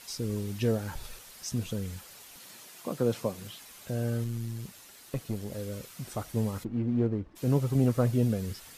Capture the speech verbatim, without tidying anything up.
So, Giraffe, se não estou em erro. De qualquer das formas, um, aquilo era de facto uma máfia. E eu digo, eu nunca comi no Frankie and Benny's,